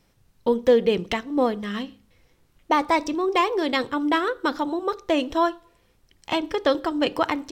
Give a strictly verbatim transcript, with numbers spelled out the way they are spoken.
Uông Tư Điềm cắn môi nói, bà ta chỉ muốn đá người đàn ông đó mà không muốn mất tiền thôi. Em cứ tưởng công việc của anh